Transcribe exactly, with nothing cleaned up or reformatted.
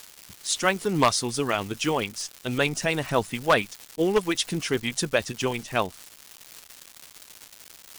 strengthen muscles around the joints, and maintain a healthy weight, all of which contribute to better joint health.